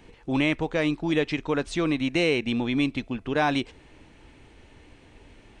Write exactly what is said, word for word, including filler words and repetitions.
Un'epoca in cui la circolazione di idee e di movimenti culturali